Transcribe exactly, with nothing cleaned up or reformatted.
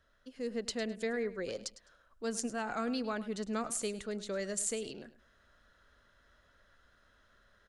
who had turned very red, was the only one who did not seem to enjoy the scene.